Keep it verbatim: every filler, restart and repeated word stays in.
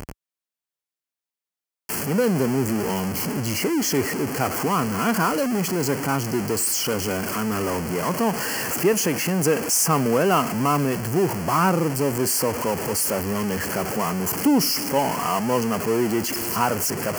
Nie będę mówił o dzisiejszych kapłanach, ale myślę, że każdy dostrzeże analogię. Oto w pierwszej księdze Samuela mamy dwóch bardzo wysoko postawionych kapłanów, tuż po, a można powiedzieć, arcykapłanach.